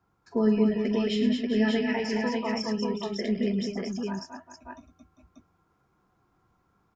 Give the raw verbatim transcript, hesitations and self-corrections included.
School unification, periodic high schools also used the Indian Science class.